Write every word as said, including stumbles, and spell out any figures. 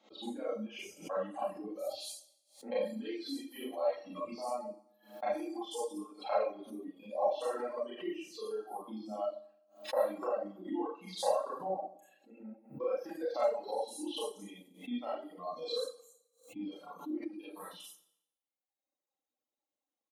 We've got a mission. Are you coming with us? And it makes me feel like, you know, he's on, I think we're supposed to look at the title of this movie, and all started on vacation, so therefore he's not trying to drive to New York, he's far from home. Mm-hmm. But I think the title is also supposed to mean he's not even on this earth. He's a completely different